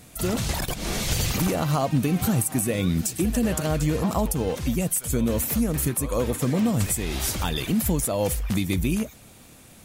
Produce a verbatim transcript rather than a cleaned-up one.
Wir haben den Preis gesenkt. Internetradio im Auto, jetzt für nur vierundvierzig Euro fünfundneunzig. Alle Infos auf w w w punkt